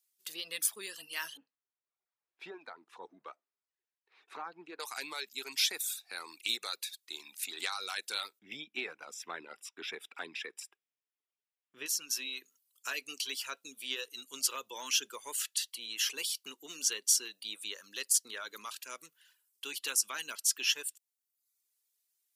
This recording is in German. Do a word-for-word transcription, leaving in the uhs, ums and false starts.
wie in den früheren Jahren. Vielen Dank, Frau Huber. Fragen wir doch einmal Ihren Chef, Herrn Ebert, den Filialleiter, wie er das Weihnachtsgeschäft einschätzt. Wissen Sie, eigentlich hatten wir in unserer Branche gehofft, die schlechten Umsätze, die wir im letzten Jahr gemacht haben, durch das Weihnachtsgeschäft